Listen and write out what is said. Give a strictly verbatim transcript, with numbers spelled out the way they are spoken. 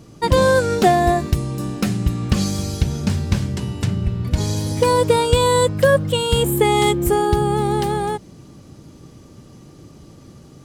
룸바輝く季節